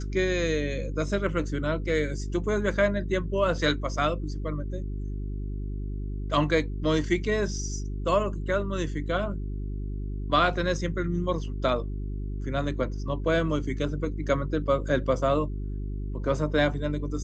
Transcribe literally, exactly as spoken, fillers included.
que te hace reflexionar que si tú puedes viajar en el tiempo hacia el pasado principalmente, aunque modifiques todo lo que quieras modificar, va a tener siempre el mismo resultado, al final de cuentas. No puede modificarse prácticamente el, el pasado, porque vas a tener al final de cuentas